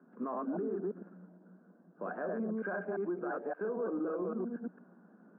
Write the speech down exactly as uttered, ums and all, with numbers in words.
not live, for having trafficked with thy silver load,